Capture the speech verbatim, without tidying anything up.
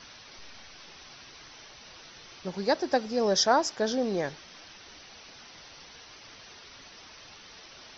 Нахуя ты так делаешь, а? Скажи мне.